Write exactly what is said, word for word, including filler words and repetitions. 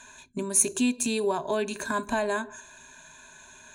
Ni msikiti wa Old Kampala